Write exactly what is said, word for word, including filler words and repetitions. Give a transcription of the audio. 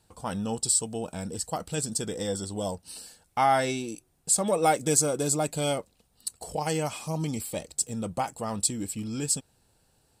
quite noticeable, and it's quite pleasant to the ears as well. I somewhat like, there's a there's like a choir humming effect in the background too. If you listen,